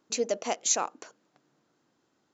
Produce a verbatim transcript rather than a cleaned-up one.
to the pet shop.